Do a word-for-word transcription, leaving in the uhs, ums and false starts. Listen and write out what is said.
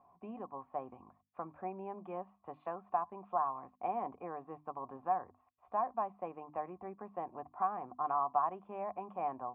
Beatable savings, from premium gifts to show-stopping flowers and irresistible desserts. Start by saving thirty-three percent with Prime on all body care and candles.